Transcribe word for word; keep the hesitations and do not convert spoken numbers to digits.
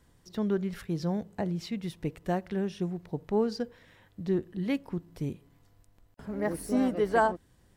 Question d'Odile Frison. À l'issue du spectacle, je vous propose de l'écouter. Merci déjà.